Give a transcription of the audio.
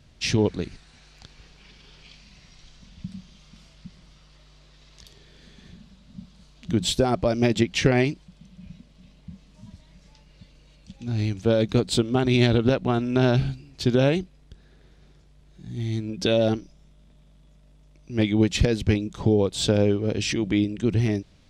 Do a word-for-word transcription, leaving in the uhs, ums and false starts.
shortly. Good start by Magic Train. They've uh, got some money out of that one uh, today. And um, Megawitch has been caught, so uh, she'll be in good hands.